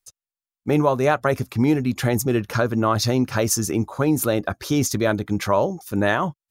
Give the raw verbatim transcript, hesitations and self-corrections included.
Meanwhile, the outbreak of community-transmitted COVID nineteen cases in Queensland appears to be under control for now.